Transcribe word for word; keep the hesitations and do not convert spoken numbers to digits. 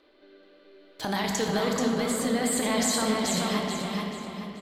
Van harte welkom, beste luisteraars van